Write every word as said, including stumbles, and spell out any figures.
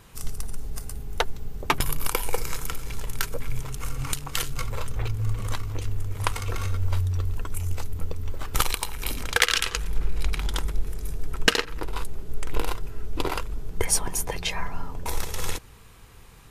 This one's the churro.